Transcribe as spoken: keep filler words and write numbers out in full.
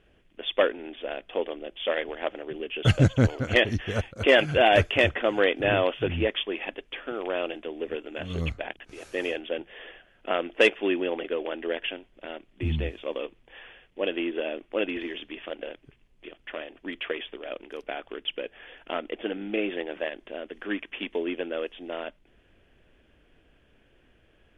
the Spartans uh, told him that, sorry, we're having a religious festival. We can't, yeah. can't, uh, can't come right now. So he actually had to turn around and deliver the message uh. back to the Athenians. And um, thankfully, we only go one direction uh, these mm. days, although one of these uh, one of these years would be fun to you know, try and retrace the route and go backwards. But um, it's an amazing event. Uh, the Greek people, even though it's not